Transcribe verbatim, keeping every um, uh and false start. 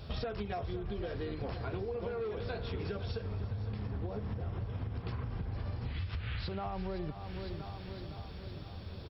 Upset me now if you would do that anymore. I don't want to really upset you. He's upset. What? So now I'm ready to... I'm ready to